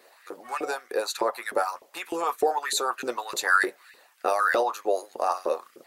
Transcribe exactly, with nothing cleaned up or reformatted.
One of them is talking about people who have formerly served in the military are eligible uh,